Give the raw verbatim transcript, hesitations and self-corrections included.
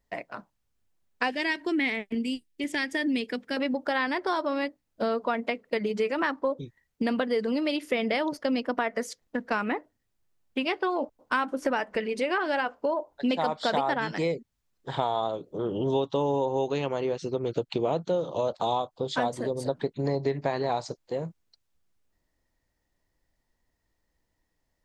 जाएगा। अगर आपको मेहंदी के साथ साथ मेकअप का भी बुक कराना है तो आप हमें कांटेक्ट कर लीजिएगा, मैं आपको नंबर दे दूंगी, मेरी फ्रेंड है, उसका मेकअप आर्टिस्ट का काम है, ठीक है, तो आप उससे बात कर लीजिएगा अगर आपको अच्छा, मेकअप आप का भी शादी कराना है। के, हाँ वो तो हो गई हमारी वैसे तो मेकअप की बात। और आप शादी अच्छा के अच्छा। मतलब कितने दिन पहले आ सकते हैं?